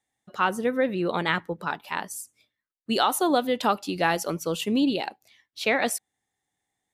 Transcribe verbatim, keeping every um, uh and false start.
a positive review on Apple Podcasts. We also love to talk to you guys on social media. Share a